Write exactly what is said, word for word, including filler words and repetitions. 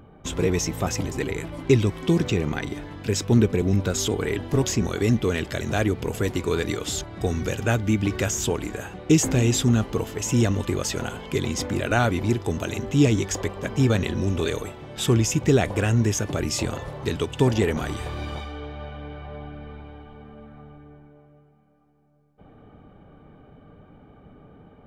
breves y fáciles de leer. El doctor Jeremiah responde preguntas sobre el próximo evento en el calendario profético de Dios, con verdad bíblica sólida. Esta es una profecía motivacional que le inspirará a vivir con valentía y expectativa en el mundo de hoy. Solicite la gran desaparición del doctor Jeremiah.